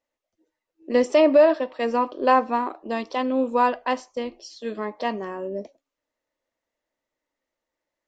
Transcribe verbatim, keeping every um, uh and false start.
Le symbole représente l'avant d'un canot-voile aztèque sur un canal.